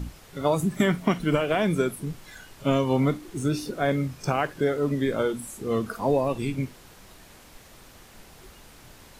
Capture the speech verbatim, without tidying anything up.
rausnehmen und wieder reinsetzen, äh, womit sich ein Tag, der irgendwie als äh, grauer Regen